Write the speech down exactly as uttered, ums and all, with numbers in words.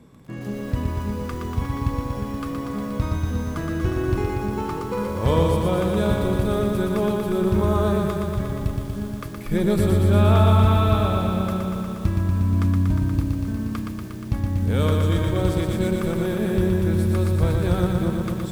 Ho sbagliato tante volte ormai che lo so già, e oggi quasi certamente sto sbagliando